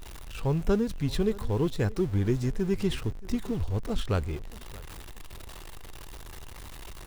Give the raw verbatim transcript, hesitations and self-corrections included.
সন্তানের পিছনে খরচ এত বেড়ে যেতে দেখে সত্যিই খুব হতাশ লাগে।